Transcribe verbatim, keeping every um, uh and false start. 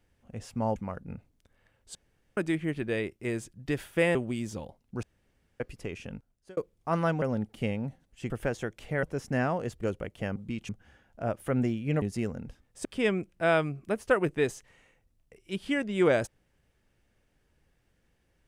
a small marten. So what I do here today is defend the weasel reputation. So online Marilyn King, she Professor Care this now is goes by Kim Beecham uh, from the University of New Zealand. So Kim, um, let's start with this. Here in the U S